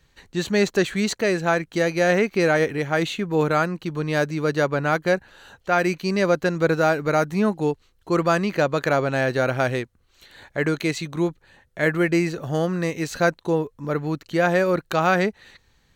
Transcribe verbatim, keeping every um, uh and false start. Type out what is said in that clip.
جس میں اس تشویش کا اظہار کیا گیا ہے کہ رہائشی بحران کی بنیادی وجہ بنا کر تارکین وطن برادریوں کو قربانی کا بکرا بنایا جا رہا ہے۔ ایڈوکیسی گروپ ایڈوائزریز ہوم نے اس خط کو مربوط کیا ہے اور کہا ہے